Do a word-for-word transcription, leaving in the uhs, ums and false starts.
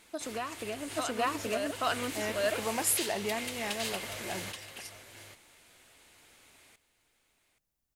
شجاعة تجاه الحقن شجاعة تجاه الحقن وانت صغيرة. كنت بمثل قال يعني انا اللي رحت القلب.